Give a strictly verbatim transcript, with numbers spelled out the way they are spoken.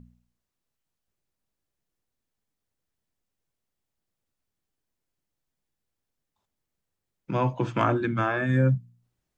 موقف معلم معايا.